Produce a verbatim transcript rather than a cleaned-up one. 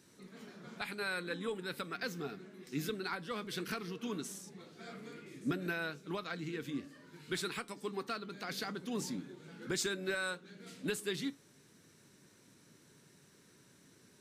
احنا اليوم اذا ثم ازمه يلزمنا نعالجوها باش نخرجوا تونس من الوضع اللي هي فيه، باش نحققوا المطالب نتاع الشعب التونسي، باش نستجيب